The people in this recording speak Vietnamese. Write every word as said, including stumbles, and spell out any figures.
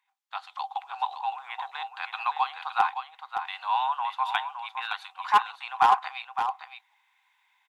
Giả sử cậu có một cái mẫu, có một cái template để nó có những thuật giải, có những thuật giải để nó nó so sánh thì bây giờ giả sử nó khác điều gì nó báo, tại vì nó báo tại vì